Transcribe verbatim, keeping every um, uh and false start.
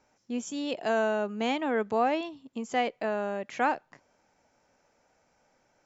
You see a man or a boy inside a truck?